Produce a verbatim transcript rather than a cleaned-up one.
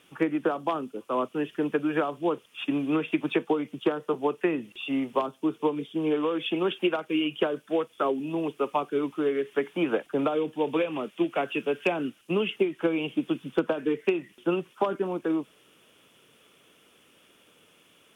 credit la bancă sau atunci când te duci la vot și nu știi cu ce politician să votezi și v-am spus promisiunile lor și nu știi dacă ei chiar pot sau nu să facă lucrurile respective. Când ai o problemă, tu ca cetățean nu știi care instituții să te adresezi. Sunt foarte multe lucruri